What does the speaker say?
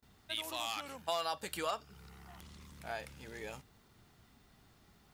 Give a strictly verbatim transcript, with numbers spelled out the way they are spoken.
Fuck. Hold on, I'll pick you up. Alright, here we go.